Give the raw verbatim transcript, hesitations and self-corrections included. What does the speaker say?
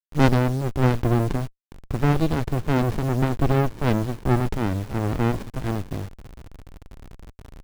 Videos of my blunder, provided I can find some of my good old friends of former times who will answer to anything.